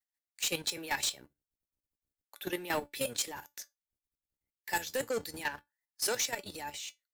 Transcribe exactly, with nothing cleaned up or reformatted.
księciem Jasiem, który miał pięć lat. Każdego dnia Zosia i Jaś